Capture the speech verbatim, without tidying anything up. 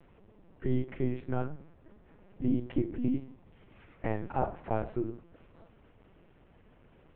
P. Krishnan, Lee Kip Lee, and Art Fazil.